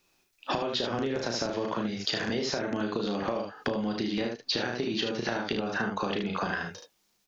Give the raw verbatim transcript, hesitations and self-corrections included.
حال جهانی را تصور کنید که همه سرمایه‌گذارها با مدیریت جهت ایجاد تغییرات همکاری می‌کنند.